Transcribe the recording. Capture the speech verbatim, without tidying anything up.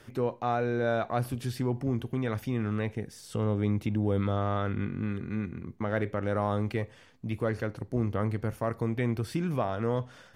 Al, al successivo punto, quindi alla fine non è che sono ventidue, ma mh, magari parlerò anche di qualche altro punto anche per far contento Silvano.